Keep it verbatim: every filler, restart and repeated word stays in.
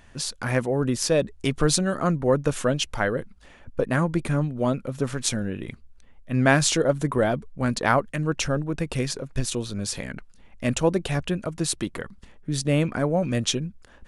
As I have already said, a prisoner on board the French pirate, but now become one of the fraternity. And Master of the Grab went out and returned with a case of pistols in his hand, and told the captain of the Speaker, whose name I won't mention,